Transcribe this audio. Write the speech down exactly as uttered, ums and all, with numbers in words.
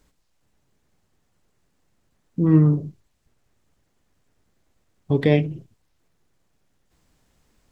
Ừ, ok.